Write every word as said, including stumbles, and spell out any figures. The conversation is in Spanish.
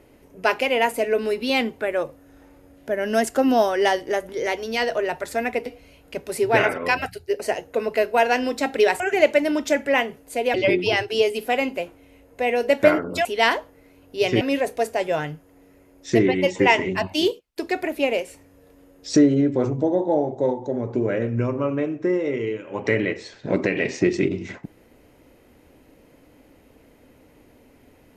va a querer hacerlo muy bien, pero, pero no es como la, la, la niña o la persona que, te, que pues igual claro. las camas, o sea, como que guardan mucha privacidad. Creo que depende mucho el plan, sería el Airbnb es diferente, pero depende de claro. la y en sí. mi respuesta, Joan. Sí, depende del sí, plan. Sí. ¿A ti? ¿Tú qué prefieres? Sí, pues un poco como, como, como tú, ¿eh? Normalmente eh, hoteles, hoteles, sí, sí.